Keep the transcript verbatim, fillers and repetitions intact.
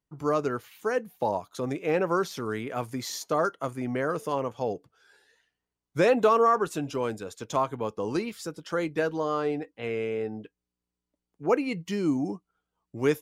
brother Fred Fox on the anniversary of the start of the Marathon of Hope. Then Don Robertson joins us to talk about the Leafs at the trade deadline and what do you do with